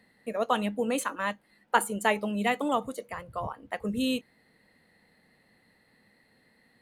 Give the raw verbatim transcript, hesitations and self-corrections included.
เพียงแต่ว่าตอนนี้ปูนไม่สามารถตัดสินใจตรงนี้ได้ต้องรอผู้จัดการก่อนแต่คุณพี่